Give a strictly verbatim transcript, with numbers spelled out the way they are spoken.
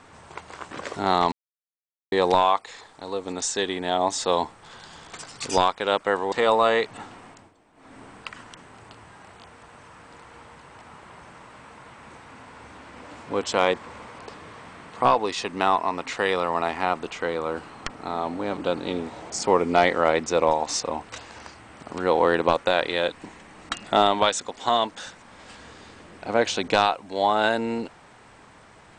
Um, a lock. I live in the city now, so lock it up everywhere. Tail light. Which I probably should mount on the trailer when I have the trailer. Um, we haven't done any sort of night rides at all, so I'm real worried about that yet. Um, bicycle pump. I've actually got one